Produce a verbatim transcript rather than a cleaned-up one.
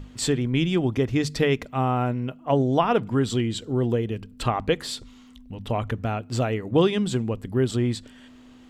City Media will get his take on a lot of Grizzlies-related topics. We'll talk about Zaire Williams and what the Grizzlies